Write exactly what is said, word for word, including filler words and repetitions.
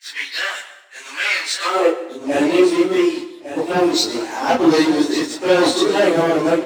to be done. And the man started, and it needs to be, and I believe it's, it's best today.